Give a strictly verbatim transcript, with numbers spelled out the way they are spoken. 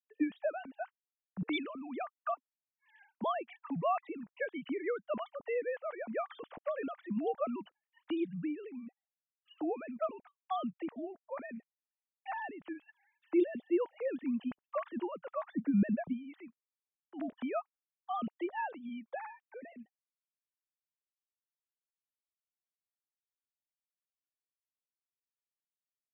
ystävänsä, Dino Nujakka. Mike Basin käsikirjoittamasta T V-sarjan jaksosta tarinaksi muokannut Steve Billing. Suomentanut Antti Hulkkonen. Äänitys Silensios Helsinki kaksituhattakaksikymmentäviisi. Lukija Antti L J Pääkkönen.